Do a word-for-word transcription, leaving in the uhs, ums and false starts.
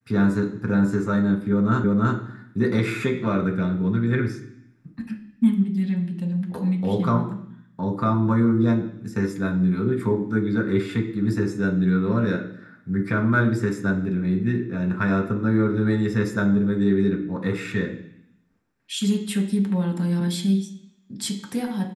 Prenses, prenses aynen Fiona. Fiona. Bir de eşek vardı kanka, onu bilir misin? Bilirim bilirim. O- Komik filmdi. Okan Okan Bayülgen seslendiriyordu. Çok da güzel eşek gibi seslendiriyordu var ya. Mükemmel bir seslendirmeydi. Yani hayatımda gördüğüm en iyi seslendirme diyebilirim. O eşeğe. Shrek çok iyi bu arada ya. Şey çıktı ya,